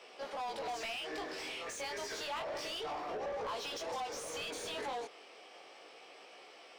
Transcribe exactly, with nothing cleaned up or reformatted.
para outro momento, sendo que aqui a gente pode se desenvolver